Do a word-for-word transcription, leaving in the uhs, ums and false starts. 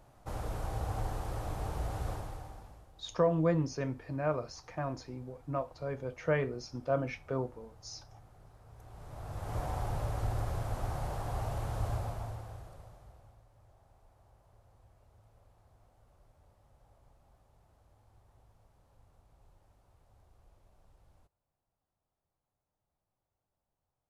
Strong winds in Pinellas County knocked over trailers and damaged billboards.